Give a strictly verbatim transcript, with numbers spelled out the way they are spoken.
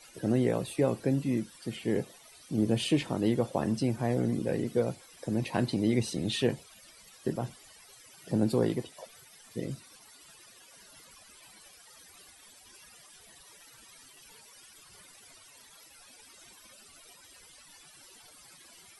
可能也要需要根据就是你的市场的一个环境，还有你的一个可能产品的一个形式，对吧？可能做一个调整。对。